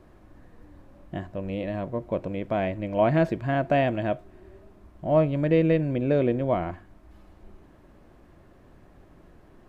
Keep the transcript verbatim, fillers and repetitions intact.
อ่ะตรงนี้นะครับก็กดตรงนี้ไปหนึ่งร้อยห้าสิบห้าแต้มนะครับอ๋อยังไม่ได้เล่นมิลเลอร์เลยนี่หว่า